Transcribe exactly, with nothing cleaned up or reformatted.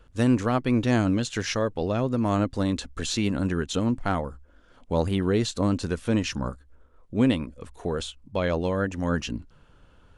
Then, dropping down, Mister Sharp allowed the monoplane to proceed under its own power, while he raced on to the finish mark, winning, of course, by a large margin.